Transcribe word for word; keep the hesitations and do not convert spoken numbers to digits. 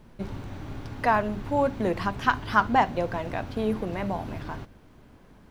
การพูดหรือทักทักแบบเดียวกันกับที่คุณแม่บอกไหมคะ